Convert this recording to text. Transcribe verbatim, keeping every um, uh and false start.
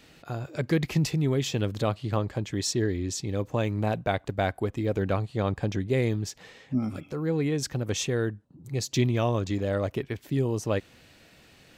uh, a good continuation of the Donkey Kong Country series, you know, playing that back to back with the other Donkey Kong Country games. Mm. Like there really is kind of a shared, I guess, genealogy there. Like it, it feels like